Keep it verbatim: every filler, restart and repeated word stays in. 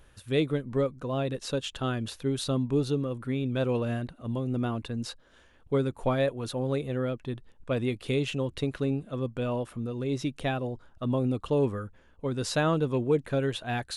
This vagrant brook glide at such times through some bosom of green meadowland among the mountains, where the quiet was only interrupted by the occasional tinkling of a bell from the lazy cattle among the clover, or the sound of a woodcutter's axe